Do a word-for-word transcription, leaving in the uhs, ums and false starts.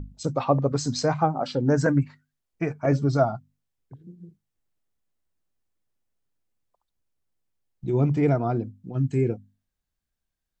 ست حضر بس مساحه عشان لازم ي- عايز بزعق. دي واحد تيرا يا معلم، واحد تيرا.